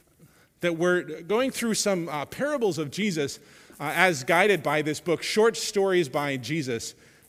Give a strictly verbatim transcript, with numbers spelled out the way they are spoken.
that we're going through some uh, parables of Jesus uh, as guided by this book, Short Stories by Jesus.